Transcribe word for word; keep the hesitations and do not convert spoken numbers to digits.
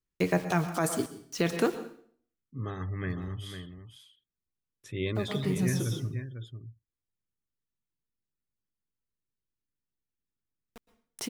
llega tan fácil, ¿cierto? Más o menos, menos. Sí, en ¿O qué eso sí piensas tienes tú? razón, tienes razón.